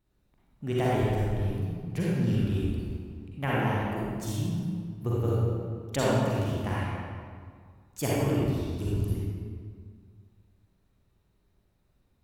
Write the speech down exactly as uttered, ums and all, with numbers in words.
Người ta để thờ đến rất nhiều điểm, nào là cuộc chiến, vân vân trong thời hiện tại, chẳng có điều gì giống như.